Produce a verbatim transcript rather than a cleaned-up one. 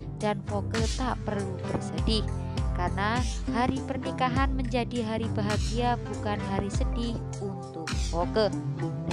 dan Voke tak perlu bersedih, karena hari pernikahan menjadi hari bahagia, bukan hari sedih untuk Voke.